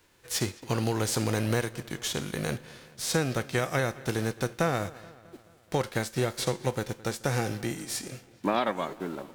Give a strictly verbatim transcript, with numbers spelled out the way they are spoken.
Etsi on mulle semmoinen merkityksellinen. Sen takia ajattelin, että tämä podcast-jakso lopetettaisiin tähän biisiin. Mä arvaan kyllä.